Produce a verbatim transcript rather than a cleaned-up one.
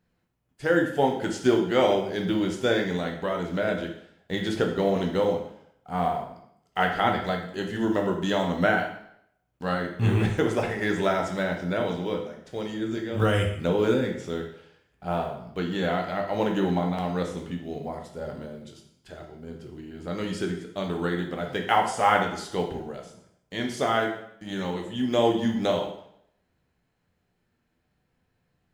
Terry Funk could still go and do his thing and like brought his magic, and he just kept going and going. Uh, iconic, like if you remember Beyond the Mat, right? Mm-hmm. It was like his last match, and that was what, like twenty years ago? Right. No, it ain't, sir. Um, but yeah, I, I want to give with my non-wrestling people and watch that, man. Just tap him into who he is. I know you said he's underrated, but I think outside of the scope of wrestling, inside, you know, if you know, you know.